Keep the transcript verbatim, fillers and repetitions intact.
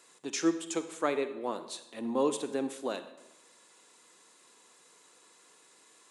The troops took fright at once, and most of them fled.